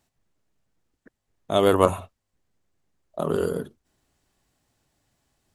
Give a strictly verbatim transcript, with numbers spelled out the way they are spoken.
A ver, va. A ver.